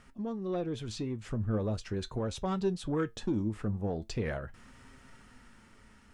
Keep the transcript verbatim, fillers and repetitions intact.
Among the letters received from her illustrious correspondents were two from Voltaire.